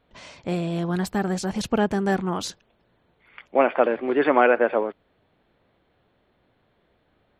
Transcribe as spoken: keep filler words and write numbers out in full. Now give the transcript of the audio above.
Eh, buenas tardes, gracias por atendernos. Buenas tardes, muchísimas gracias a vos.